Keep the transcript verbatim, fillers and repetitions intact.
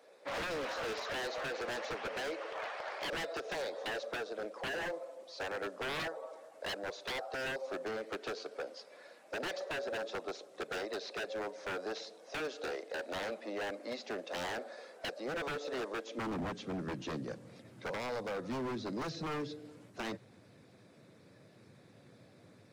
Continues this Vice Presidential debate. I'd like to thank Vice President Cole, Senator Gore, Admiral Stockdale for being participants. The next presidential dis- debate is scheduled for this Thursday at nine p.m. Eastern Time at the University of Richmond in Richmond, Virginia. To all of our viewers and listeners, thank you.